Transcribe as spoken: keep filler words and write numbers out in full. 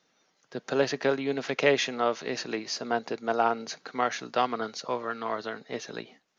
The political unification of Italy cemented Milan's commercial dominance over northern Italy.